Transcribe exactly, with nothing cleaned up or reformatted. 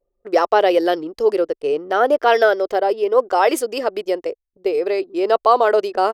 ವ್ಯಾಪಾರ ಎಲ್ಲ ನಿಂತ್ಹೋಗಿರೋದಕ್ಕೆ ನಾನೇ ಕಾರಣ ಅನ್ನೋ ಥರ ಏನೋ ಗಾಳಿ ಸುದ್ದಿ ಹಬ್ಬಿದ್ಯಂತೆ. ದೇವ್ರೇ! ಏನಪ್ಪಾ ಮಾಡೋದೀಗ?